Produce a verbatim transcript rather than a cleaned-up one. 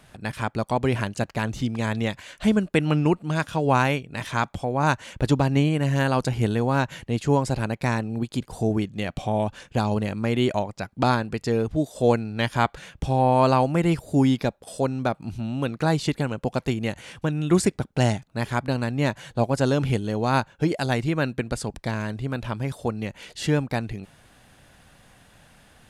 นะครับแล้วก็บริหารจัดการทีมงานเนี่ยให้มันเป็นมนุษย์มากเข้าไว้นะครับเพราะว่าปัจจุบันนี้นะฮะเราจะเห็นเลยว่าในช่วงสถานการณ์วิกฤตโควิดเนี่ยพอเราเนี่ยไม่ได้ออกจากบ้านไปเจอผู้คนนะครับพอเราไม่ได้คุยกับคนแบบเหมือนใกล้ชิดกันเหมือนปกติเนี่ยมันรู้สึกแปลกๆนะครับดังนั้นเนี่ยเราก็จะเริ่มเห็นเลยว่าเฮ้ยอะไรที่มันเป็นประสบการณ์ที่มันทำให้คนเนี่ยเชื่อมกันถึง